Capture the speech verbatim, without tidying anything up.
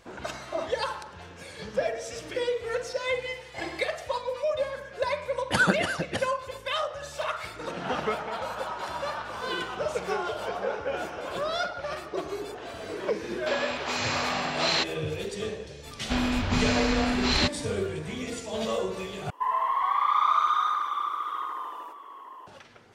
Oh ja, tijdens de spreekwoord zei hij, de kut van mijn moeder lijkt wel op een dichtgeknoopte vuilniszak. Dat is goed. Uh, weet je, jij mag de kunststeuken, die is van noten, ja.